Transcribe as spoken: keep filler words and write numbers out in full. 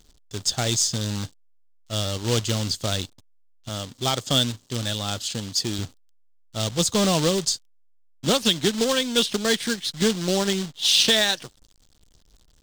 the Tyson uh, Roy Jones fight. Um, a lot of fun doing that live stream too. Uh, what's going on, Rhodes? Nothing. Good morning, Mister Matrix. Good morning, chat.